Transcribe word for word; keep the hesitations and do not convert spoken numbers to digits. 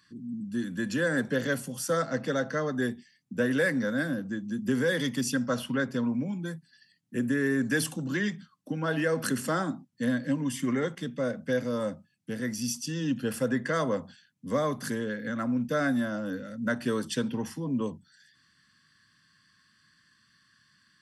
de, de dia per reforçar aquela causa de, da Ilenga, né? de, de, de ver que sempre sulet no mundo e de descobrir como ali há outra fã é um lucioleur que per, per, per existir, per fare de cava, va outra na montanha, naquele centro fundo,